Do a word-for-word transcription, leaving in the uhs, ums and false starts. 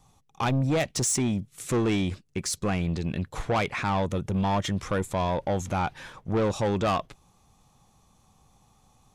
I'm yet to see fully explained and, and quite how the, the margin profile of that will hold up.